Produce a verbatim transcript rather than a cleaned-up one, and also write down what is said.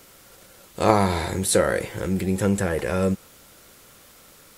Ah, I'm sorry. I'm getting tongue-tied. Um...